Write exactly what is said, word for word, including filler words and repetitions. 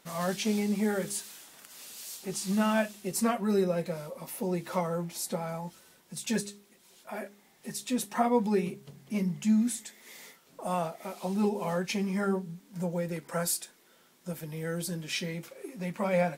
arching in here. It's it's not it's not really like a, a fully carved style. It's just I, it's just probably induced uh, a, a little arch in here the way they pressed the veneers into shape. They probably had a